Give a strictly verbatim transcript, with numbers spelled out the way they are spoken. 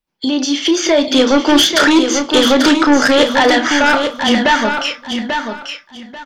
L'édifice a été reconstruit et redécoré à la fin du baroque.